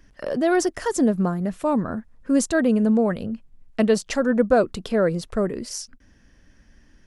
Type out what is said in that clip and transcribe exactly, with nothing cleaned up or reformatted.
There is a cousin of mine, a farmer, who is starting in the morning, and has chartered a boat to carry his produce.